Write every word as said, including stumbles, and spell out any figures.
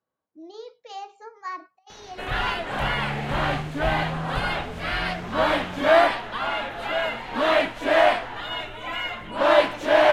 நீ பேசும் வார்த்தை என்ன?